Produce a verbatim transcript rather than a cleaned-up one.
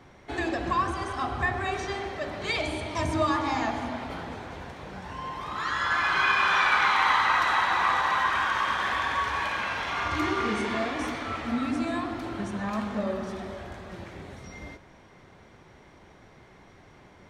through the process of preparation for this S Y F. Dear visitors, the museum is now closed.